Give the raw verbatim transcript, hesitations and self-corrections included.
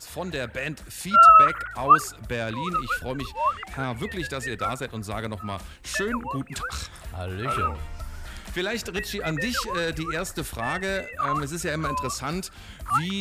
von der Band Feedback aus Berlin. Ich freue mich ja, wirklich, dass ihr da seid und sage nochmal schönen guten Tag. Hallöchen. Vielleicht, Richie, an dich äh, die erste Frage. Ähm, es ist ja immer interessant, wie